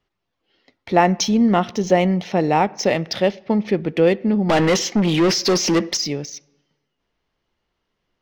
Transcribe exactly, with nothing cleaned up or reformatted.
Plantin machte seinen Verlag zu einem Treffpunkt für bedeutende Humanisten wie Justus Lipsius.